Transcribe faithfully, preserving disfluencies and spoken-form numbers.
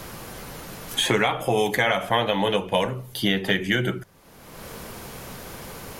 Cela provoqua la fin d'un monopole qui était vieux de peu.